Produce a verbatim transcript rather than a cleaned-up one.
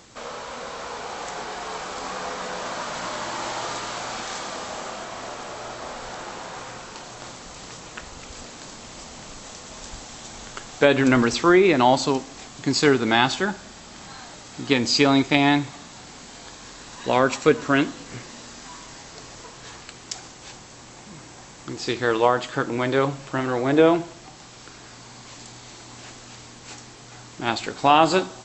Bedroom number three, and also consider the master. Again, ceiling fan, large footprint. You can see here, large curtain window, perimeter window. Master closet.